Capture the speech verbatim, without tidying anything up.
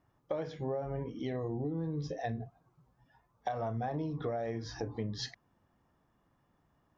Both Roman-era ruins and Alemanni graves have been discovered.